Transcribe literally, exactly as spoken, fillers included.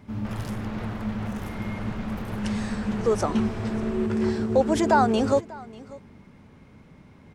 陆总，我不知道您和。